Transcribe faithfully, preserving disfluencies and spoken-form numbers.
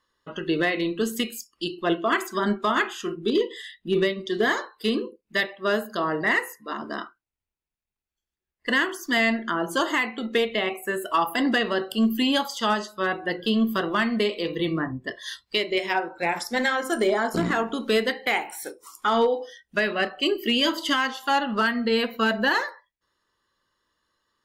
To divide into six equal parts, one part should be given to the king. That was called as Bhaga. Craftsmen also had to pay taxes, often by working free of charge for the king for one day every month. Okay, they have craftsmen also, they also have to pay the tax. How? By working free of charge for one day for the